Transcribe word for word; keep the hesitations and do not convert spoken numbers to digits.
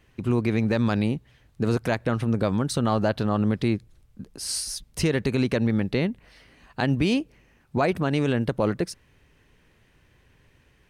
people who were giving them money. There was a crackdown from the government. So now that anonymity theoretically can be maintained. And B, white money will enter politics.